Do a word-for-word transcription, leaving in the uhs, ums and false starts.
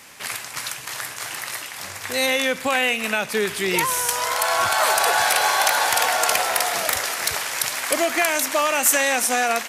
Det är ju poäng naturligtvis. Och då kan jag bara säga så här att